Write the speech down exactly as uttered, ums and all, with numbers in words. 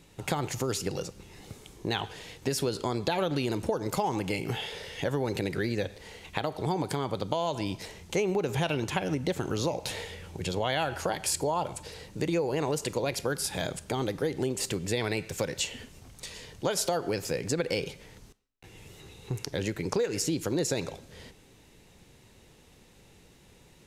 Controversialism. Now, this was undoubtedly an important call in the game. Everyone can agree that had Oklahoma come up with the ball, the game would have had an entirely different result, which is why our crack squad of video analytical experts have gone to great lengths to examine the footage. Let's start with Exhibit A. As you can clearly see from this angle,